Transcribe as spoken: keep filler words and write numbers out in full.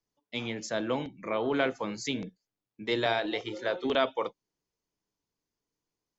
en el Salón Raúl Alfonsín de la Legislatura porteña.